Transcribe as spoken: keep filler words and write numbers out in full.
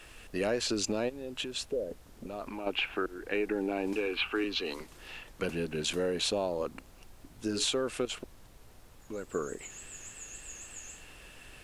The ice is nine inches thick, not much for eight or nine days freezing, but it is very solid. The surface slippery.